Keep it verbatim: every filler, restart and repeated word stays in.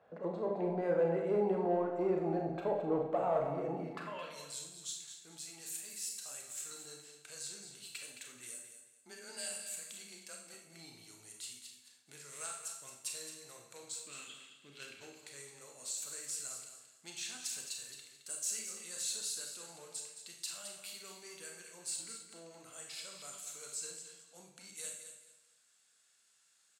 Want er ook niet meer van de ene maal even een top nog Bali in Italien zoekt om zijn FaceTime-vrienden persoonlijk kennen te leren. Met einer vergleiche ich das mit mijn jonge Tiet. Mit Rad und Tellen und Bungsbüll und den Hochkämen nach Ostfriesland. Mein Schatz vertellt, dass sie und ihr Schwester damals die tausend Kilometer mit uns Lübbohn ein Schirmbach führt sind, um bei ihr